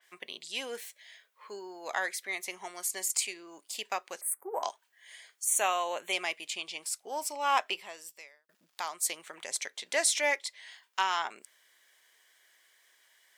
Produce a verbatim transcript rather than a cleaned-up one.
unaccompanied youth who are experiencing homelessness to keep up with school. So they might be changing schools a lot because they're bouncing from district to district. Um,